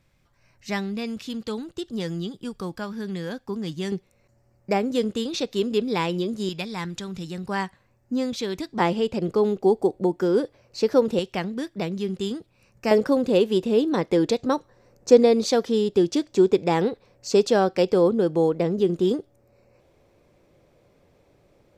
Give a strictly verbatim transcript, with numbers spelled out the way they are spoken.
rằng nên khiêm tốn tiếp nhận những yêu cầu cao hơn nữa của người dân. Đảng Dân Tiến sẽ kiểm điểm lại những gì đã làm trong thời gian qua, nhưng sự thất bại hay thành công của cuộc bầu cử sẽ không thể cản bước Đảng Dân Tiến, càng không thể vì thế mà tự trách móc. Cho nên sau khi từ chức chủ tịch đảng, sẽ cho cải tổ nội bộ Đảng Dân Tiến.